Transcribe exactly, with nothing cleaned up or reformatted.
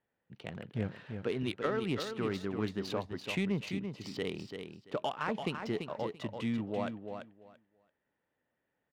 in Canada. Yeah, yeah. But in the but earliest in the story, there was this opportunity, opportunity to say, to, I think, to, to, to do what